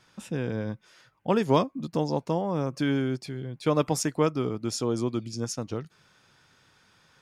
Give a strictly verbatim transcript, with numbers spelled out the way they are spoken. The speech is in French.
C'est... On les voit de temps en temps. Tu, tu, tu en as pensé quoi de, de ce réseau de Business Angel ?